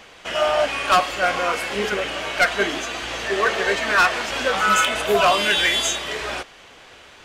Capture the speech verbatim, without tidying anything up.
uh, cups and uh, spoons and cutleries. So what eventually happens is that these things go down the drains.